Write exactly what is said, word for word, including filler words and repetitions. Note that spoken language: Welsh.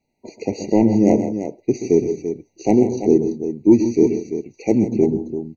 Cyffraniad, cyffur, llanwchlyn, dwyffur, cefngrwm,